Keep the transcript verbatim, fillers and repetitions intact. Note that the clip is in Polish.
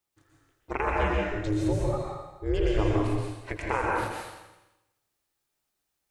prawie dwóch milionów hektarów.